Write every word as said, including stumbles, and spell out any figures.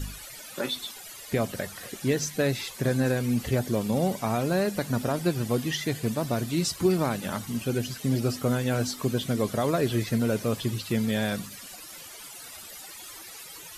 Cześć. Piotrek, jesteś trenerem triatlonu, ale tak naprawdę wywodzisz się chyba bardziej z pływania. Przede wszystkim z doskonalenia skutecznego kraula. Jeżeli się mylę, to oczywiście mnie